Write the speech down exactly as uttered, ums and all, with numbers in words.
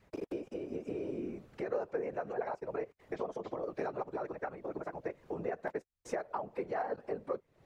Y, y, y quiero despedir dándole la gracia en nombre de todos nosotros por usted dando la oportunidad de conectarnos y poder conversar con usted un día tan especial, aunque ya el, el